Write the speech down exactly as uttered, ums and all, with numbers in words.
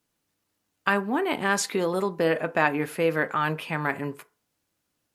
I want to ask you a little bit about your favorite on-camera and